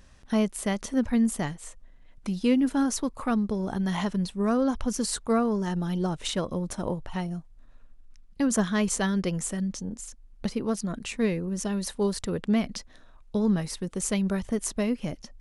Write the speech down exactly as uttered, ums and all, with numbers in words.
I had said to the princess, "The universe will crumble and the heavens roll up as a scroll ere my love shall alter or pale." It was a high-sounding sentence, but it was not true, as I was forced to admit, almost with the same breath that spoke it.